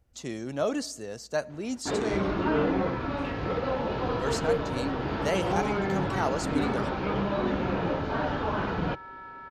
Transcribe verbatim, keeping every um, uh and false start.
to, notice this, that leads to, verse nineteen, they having become callous, meaning they're